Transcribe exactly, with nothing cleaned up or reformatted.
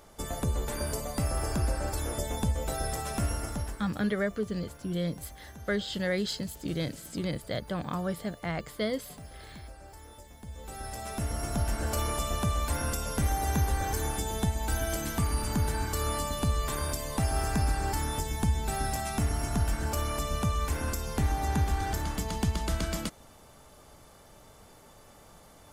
Um, underrepresented students, first generation students, students that don't always have access.